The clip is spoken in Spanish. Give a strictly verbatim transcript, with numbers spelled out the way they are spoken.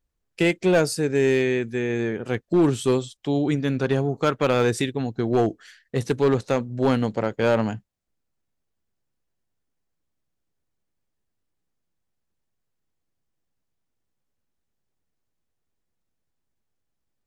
¿Qué clase de, de recursos tú intentarías buscar para decir como que, wow, este pueblo está bueno para quedarme?